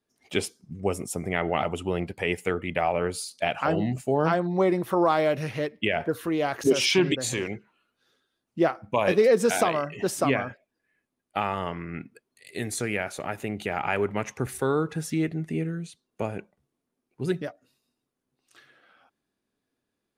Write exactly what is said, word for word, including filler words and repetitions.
just wasn't something I, I was willing to pay thirty dollars at home I'm, for. I'm waiting for Raya to hit yeah. the free access. It should be soon. Yeah, but I think it's this summer. Uh, this summer. Yeah. Um, and so yeah, so I think yeah, I would much prefer to see it in theaters, but we'll see. Yeah.